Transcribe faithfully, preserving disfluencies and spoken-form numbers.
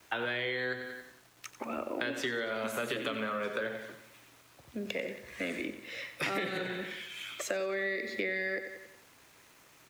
There. Whoa. That's your uh, that's your thumbnail right there. Okay, maybe. Um, so we're here